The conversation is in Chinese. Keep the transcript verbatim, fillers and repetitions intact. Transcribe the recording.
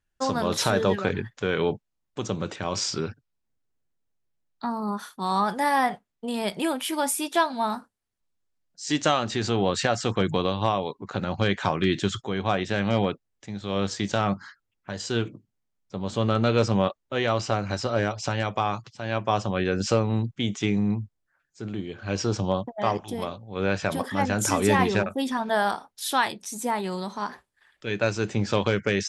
什么都能菜都可以。吃是吧？对，我不怎么挑食。哦，好，那你你有去过西藏吗？西藏其实我下次回国的话，我我可能会考虑就是规划一下，因为我听说西藏还是怎么说呢？那个什么二幺三还是二幺三幺八三幺八什么人生必经之旅还是什么道路嘛？对对，我在想就蛮蛮想看自考验一下。驾游，非常的帅。自驾游的话，对，但是听说会被